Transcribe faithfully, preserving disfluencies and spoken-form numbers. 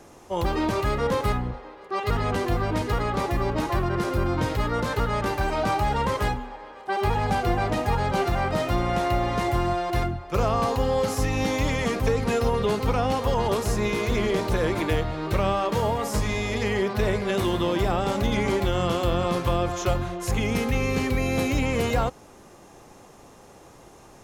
Pravo si, tegne ludo, pravo si, tegne, pravo si, tegne ludo, Janina bavča, skini mi ja.